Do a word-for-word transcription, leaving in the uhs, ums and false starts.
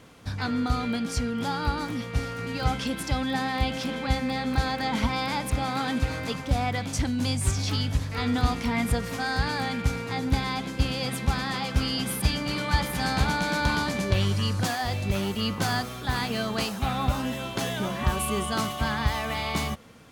A moment too long. Your kids don't like it when their mother has gone. They get up to mischief and all kinds of fun, and that is why we sing you a song. Ladybug, ladybug, fly away home. Your house is on fire.